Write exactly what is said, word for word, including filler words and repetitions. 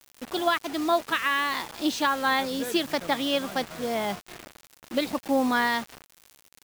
كل واحد موقع إن شاء الله يصير في التغيير بالحكومة.